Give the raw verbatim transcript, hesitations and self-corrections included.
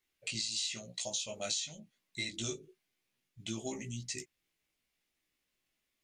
acquisition, transformation, et deux, de rôle unité.